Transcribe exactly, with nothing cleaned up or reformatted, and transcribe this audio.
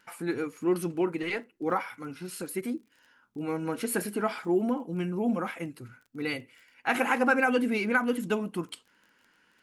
في في لورزنبورج ديت، وراح مانشستر سيتي، ومن مانشستر سيتي راح روما، ومن روما راح انتر ميلان. اخر حاجه بقى بيلعب دلوقتي في بيلعب دلوقتي في الدوري التركي.